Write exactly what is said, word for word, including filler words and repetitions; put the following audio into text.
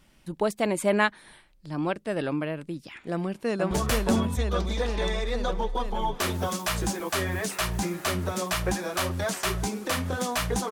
su puesta en escena La muerte del hombre ardilla. La muerte del hombre ardilla. La muerte del hombre ardilla. Queriendo poco a poquito. Si así lo quieres, inténtalo. Vete de norte a sur, inténtalo.